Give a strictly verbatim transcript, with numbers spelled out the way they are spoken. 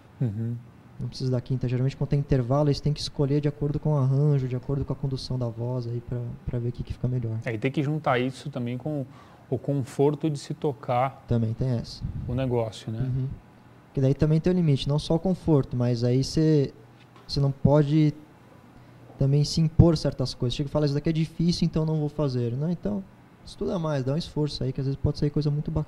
Uhum. Não precisa da quinta. Geralmente quando tem intervalo, eles têm que escolher de acordo com o arranjo, de acordo com a condução da voz, para ver o que, que fica melhor. É, e tem que juntar isso também com o conforto de se tocar. Também tem essa. O negócio, né? Uhum. Que daí também tem o limite, não só o conforto, mas aí você não pode também se impor certas coisas. Chega e fala, isso daqui é difícil, então não vou fazer. Não, então, estuda mais, dá um esforço aí, que às vezes pode sair coisa muito bacana.